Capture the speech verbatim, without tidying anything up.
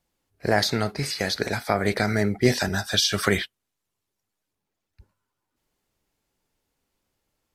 Las noticias de la fábrica me empiezan a hacer sufrir.